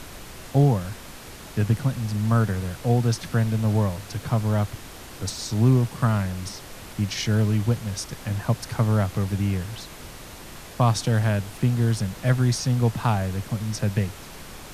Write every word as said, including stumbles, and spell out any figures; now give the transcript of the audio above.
Or did the Clintons murder their oldest friend in the world to cover up the slew of crimes he'd surely witnessed and helped cover up over the years? Foster had fingers in every single pie the Clintons had baked,